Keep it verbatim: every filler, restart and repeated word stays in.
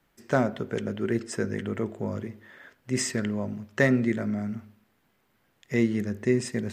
Irritato per la durezza dei loro cuori, disse all'uomo: tendi la mano. Egli la tese e la